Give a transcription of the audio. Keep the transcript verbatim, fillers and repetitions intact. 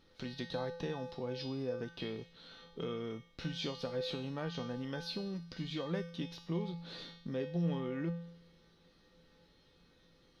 police de caractère, on pourrait jouer avec euh, euh, plusieurs arrêts sur image dans l'animation, plusieurs L E D qui explosent, mais bon, euh, le